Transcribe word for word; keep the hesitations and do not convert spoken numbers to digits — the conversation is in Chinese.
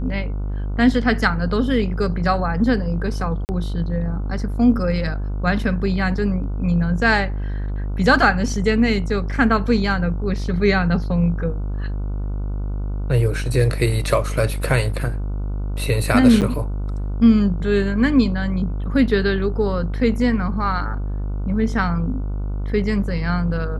内，但是它讲的都是一个比较完整的一个小故事这样，而且风格也完全不一样，就你你能在比较短的时间内就看到不一样的故事，不一样的风格。那有时间可以找出来去看一看，闲暇的时候。嗯，对的。那你呢？你会觉得如果推荐的话，你会想推荐怎样的